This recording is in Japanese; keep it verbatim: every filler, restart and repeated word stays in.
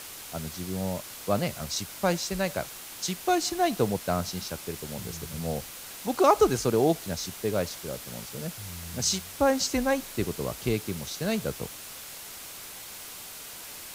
あの自分はねあの失敗してないから失敗してないと思って安心しちゃってると思うんですけども、僕は後でそれ大きなしっぺ返しだと思うんですよね。失敗してないっていうことは経験もしてないんだと。